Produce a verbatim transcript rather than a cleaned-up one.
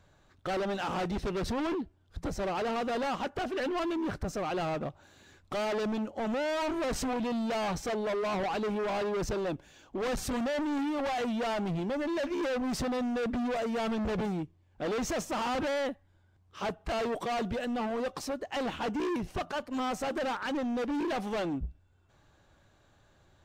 قال من أحاديث الرسول، اختصر على هذا؟ لا، حتى في العنوان لم يختصر على هذا. قال من أمور رسول الله صلى الله عليه وآله وسلم وسننه وأيامه. من الذي يروي سنن النبي وأيام النبي؟ أليس الصحابة؟ حتى يقال بأنه يقصد الحديث فقط ما صدر عن النبي لفظا.